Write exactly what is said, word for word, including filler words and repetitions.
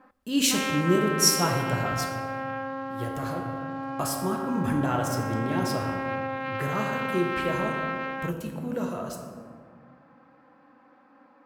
ईषत् निरुत्साहितः अस्मि, यतः अस्माकं भण्डारस्य विन्यासः ग्राहकेभ्यः प्रतिकूलः अस्ति।